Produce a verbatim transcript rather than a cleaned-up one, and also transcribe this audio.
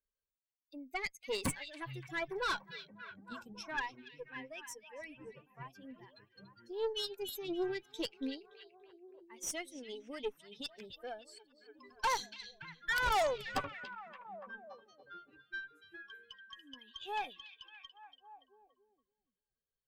In that case, I shall have to tie them up. You can try, but my legs are very good at fighting back. Do you mean to say you would kick me? I certainly would if you hit me first. Oh! Ow! My head!